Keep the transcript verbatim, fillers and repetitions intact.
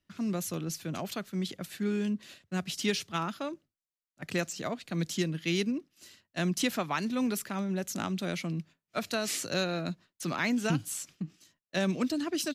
machen, was soll das für einen Auftrag für mich erfüllen. Dann habe ich Tiersprache, erklärt sich auch, ich kann mit Tieren reden. Ähm, Tierverwandlung, das kam im letzten Abenteuer schon öfters äh, zum Einsatz. Hm. Ähm, und dann habe ich eine